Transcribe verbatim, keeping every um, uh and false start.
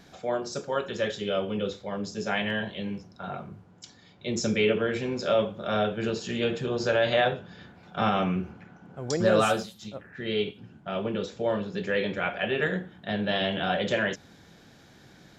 Forms support. There's actually a Windows Forms designer in um, in some beta versions of uh, Visual Studio tools that I have. Um, a Windows, that allows you to oh. create uh, Windows Forms with a drag and drop editor, and then uh, it generates